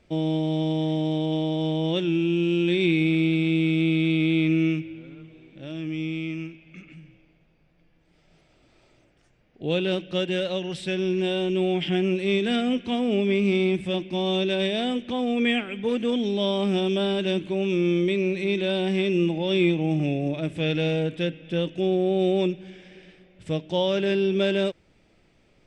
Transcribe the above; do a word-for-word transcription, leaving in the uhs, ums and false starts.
آمين. ولقد أرسلنا نوحا إلى قومه فقال يا قوم اعبدوا الله ما لكم من إله غيره أفلا تتقون. فقال الملأ